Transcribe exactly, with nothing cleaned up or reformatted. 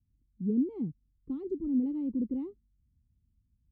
என்ன காஞ்சி போன மிளகாயை கொடுக்குற?